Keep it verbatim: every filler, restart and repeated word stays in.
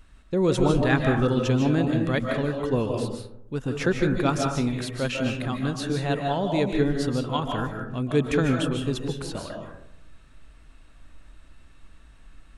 There was one dapper little gentleman in bright-colored clothes, with a chirping, gossiping expression of countenance, who had all the appearance of an author on good terms with his bookseller.